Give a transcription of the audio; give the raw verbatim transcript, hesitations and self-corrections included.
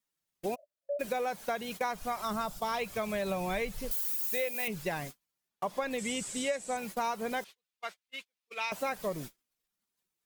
कोन गलत तरीकासँ अहाँ पाइ कमेलहुँ अछि से नहि जानि अपन वित्तीय संसाधनक उत्पत्तिक खुलासा करू।